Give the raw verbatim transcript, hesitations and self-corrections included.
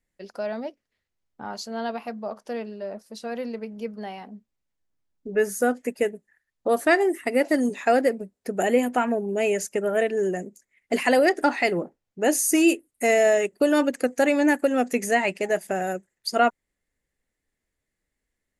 الكراميل، عشان انا بحب اكتر الفشار اللي بالجبنة يعني. بالظبط كده. هو فعلا الحاجات الحوادق بتبقى ليها طعم مميز كده غير ال- الحلويات. اه حلوة بس آه كل ما بتكتري منها كل ما بتجزعي كده، فبصراحة